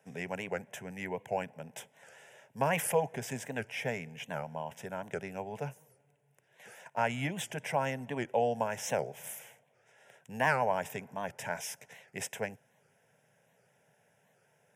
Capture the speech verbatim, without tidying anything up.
when he went to a new appointment. My focus is going to change now, Martin. I'm getting older. I used to try and do it all myself. Now I think my task is to